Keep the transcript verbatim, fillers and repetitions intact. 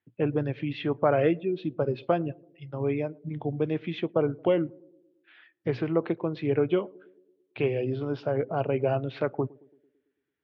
el beneficio para ellos y para España, y no veían ningún beneficio para el pueblo. Eso es lo que considero yo, que ahí es donde está arraigada nuestra cultura.